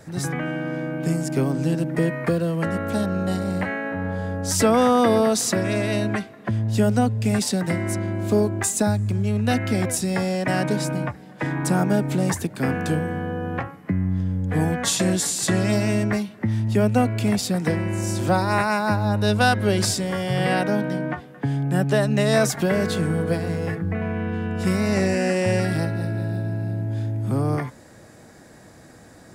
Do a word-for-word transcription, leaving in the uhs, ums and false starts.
Things go a little bit better when you plan it. So send me your location, let's focus on communicating. I just need time and place to come through. Won't you send me your location, let's ride the vibration. I don't need nothing else but you, babe. Yeah. Oh.